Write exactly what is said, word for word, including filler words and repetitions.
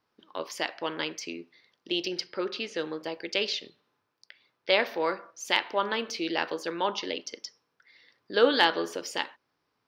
of S E P one ninety-two, leading to proteasomal degradation. Therefore, S E P one ninety-two levels are modulated. Low levels of S E P